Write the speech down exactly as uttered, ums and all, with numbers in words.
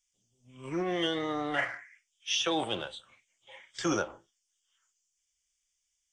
human chauvinism to them.